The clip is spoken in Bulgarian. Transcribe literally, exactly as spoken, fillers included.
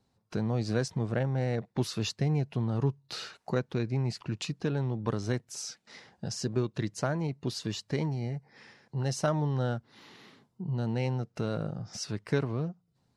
едно известно време е посвещението на Рут, което е един изключителен образец. Себеотрицание и посвещение не само на, на нейната свекърва,